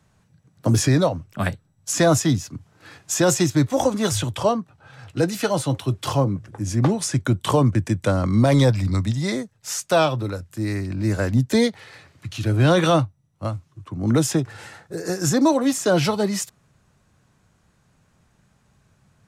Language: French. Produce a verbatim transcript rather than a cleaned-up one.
Non mais c'est énorme. Ouais. C'est un séisme. C'est un séisme. Mais pour revenir sur Trump, la différence entre Trump et Zemmour, c'est que Trump était un magnat de l'immobilier, star de la télé-réalité, puis qu'il avait un grain. Hein, tout le monde le sait. Zemmour, lui, c'est un journaliste